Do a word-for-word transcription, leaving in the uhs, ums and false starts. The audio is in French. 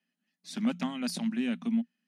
Ce matin, l'Assemblée a commencé.